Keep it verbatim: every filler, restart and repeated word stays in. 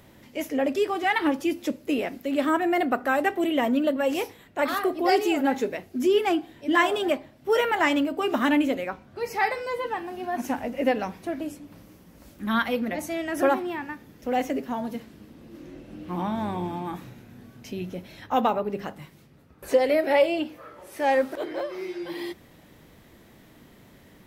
इस लड़की को जो है ना हर चीज चुभती है, तो यहाँ पे मैंने बकायदा पूरी लाइनिंग लगवाई है ताकि इसको कोई चीज ना चुभे। जी नहीं, लाइनिंग है, पूरे में लाइनिंग है, कोई बहाना नहीं चलेगा। कोई शर्ट अंदर से पहनूंगी बस। अच्छा इधर लाओ छोटी सी। हाँ एक मिनट, थोड़ा नहीं आना, थोड़ा ऐसे दिखाओ मुझे। हाँ ठीक है, और बाबा को दिखाते हैं। चलिए भाई सर